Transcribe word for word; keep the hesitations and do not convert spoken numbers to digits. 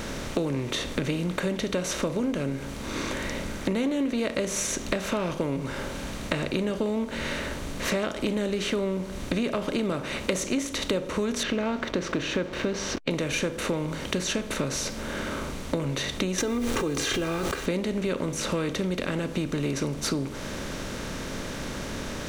Und wen könnte das verwundern? Nennen wir es Erfahrung, Erinnerung, Verinnerlichung, wie auch immer. Es ist der Pulsschlag des Geschöpfes in der Schöpfung des Schöpfers. Und diesem Pulsschlag wenden wir uns heute mit einer Bibellesung zu.